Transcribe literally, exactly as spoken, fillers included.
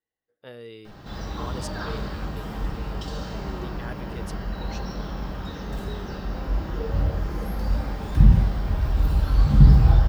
a honest debate happening between the advocates of abortion.